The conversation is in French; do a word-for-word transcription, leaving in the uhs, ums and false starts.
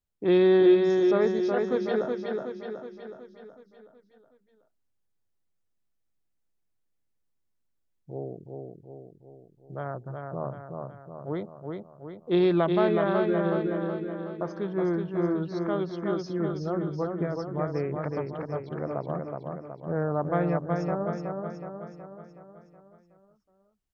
Et ça veut dire ça que Mila, oh, oh, oh, oh, oh. D'accord, d'accord. Oui, oui, oui. Et là-bas, il y a, il y a- il y a- parce que je, je, quand je suis aussi au Nord, je vois qu'il y a souvent des catastrophes naturelles là-bas. Euh, là-bas, il y a pas ça.